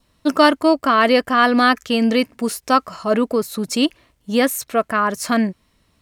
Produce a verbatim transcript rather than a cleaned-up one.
तेन्दुलकरको कार्यकालमा केन्द्रित पुस्तकहरूको सूची यस प्रकार छन्।